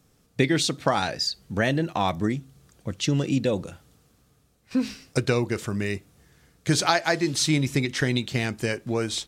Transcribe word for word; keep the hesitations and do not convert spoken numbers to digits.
Bigger surprise, Brandon Aubrey or Chuma Edoga? Edoga for me. Because I, I didn't see anything at training camp that was